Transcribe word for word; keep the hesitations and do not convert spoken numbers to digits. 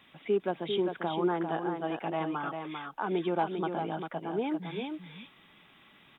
Sí, plaça així que un any ens dedicarem a, a millorar els materials que tenim.